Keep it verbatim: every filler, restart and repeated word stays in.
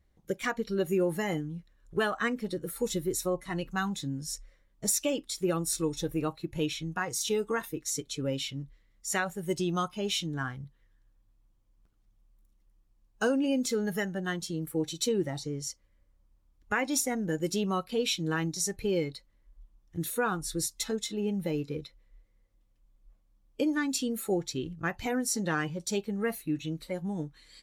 the capital of the Auvergne, well anchored at the foot of its volcanic mountains, escaped the onslaught of the occupation by its geographic situation, south of the demarcation line. Only until November nineteen forty-two, that is. By December, the demarcation line disappeared, and France was totally invaded. In nineteen forty, my parents and I had taken refuge in Clermont,